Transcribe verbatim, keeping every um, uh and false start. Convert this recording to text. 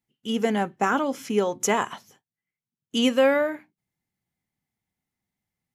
even a battlefield death. Either